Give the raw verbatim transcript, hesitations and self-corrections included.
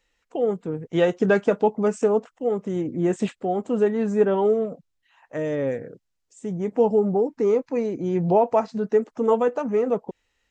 Ponto. E aí que daqui a pouco vai ser outro ponto. E, e esses pontos eles irão é, seguir por um bom tempo e, e boa parte do tempo tu não vai estar vendo a coisa.